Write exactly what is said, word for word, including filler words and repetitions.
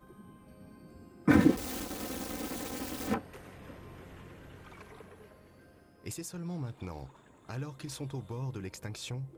Et c'est seulement maintenant, alors qu'ils sont au bord de l'extinction,